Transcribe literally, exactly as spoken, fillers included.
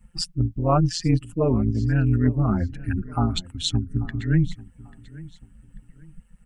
The blood ceased flowing, the men revived and asked for something to drink.